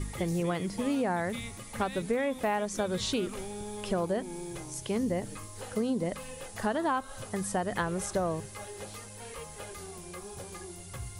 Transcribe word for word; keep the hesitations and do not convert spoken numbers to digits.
Then he went into the yard, caught the very fattest of the sheep, killed it, skinned it, cleaned it, cut it up, and set it on the stove.